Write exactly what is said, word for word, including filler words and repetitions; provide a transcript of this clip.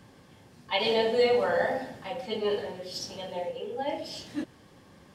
I didn't know who they were. I couldn't understand their English.